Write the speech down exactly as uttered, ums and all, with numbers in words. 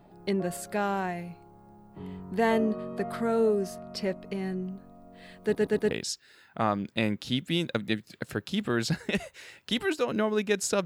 in the sky. Then the crows tip in. The, the, the, the... Um, and keeping uh, for keepers, keepers don't normally get sub